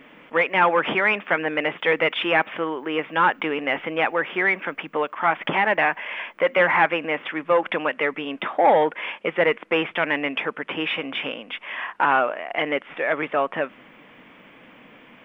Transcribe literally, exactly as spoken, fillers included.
Right now we're hearing from the minister that she absolutely is not doing this, and yet we're hearing from people across Canada that they're having this revoked, and what they're being told is that it's based on an interpretation change, uh, and it's a result of